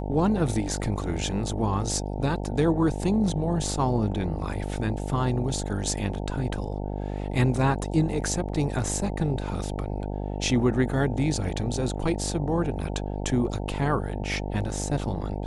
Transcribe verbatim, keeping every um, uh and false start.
One of these conclusions was that there were things more solid in life than fine whiskers and a title, and that in accepting a second husband, she would regard these items as quite subordinate to a carriage and a settlement.